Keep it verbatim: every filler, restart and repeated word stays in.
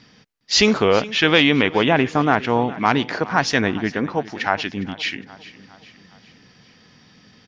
星河是位于美国亚利桑那州马里科帕县的一个人口普查指定地区。